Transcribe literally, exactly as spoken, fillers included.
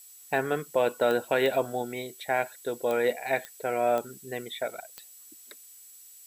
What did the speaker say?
همه با دادههای عمومی چرخ دوباره اختراع نمیشود.